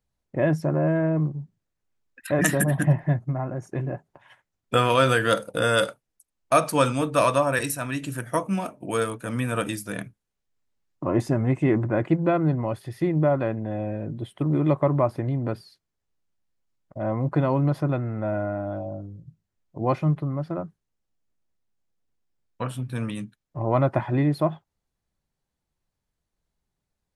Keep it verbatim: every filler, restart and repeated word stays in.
يا سلام. يا سلام مع الأسئلة. طب هقول لك بقى، آه، أطول مدة قضاها رئيس أمريكي في الحكم، وكان مين الرئيس ده يعني؟ رئيس أمريكي بيبقى أكيد بقى من المؤسسين بقى، لأن الدستور بيقول لك أربع سنين بس. آه، ممكن أقول مثلا آه، واشنطن مثلا. واشنطن مين؟ هو أنا تحليلي صح؟